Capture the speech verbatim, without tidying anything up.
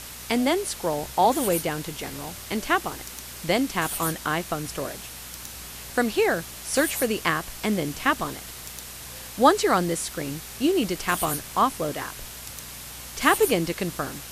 and then scroll all the way down to General and tap on it. Then tap on iPhone storage. From here, search for the app and then tap on it. Once you're on this screen, you need to tap on Offload App. Tap again to confirm.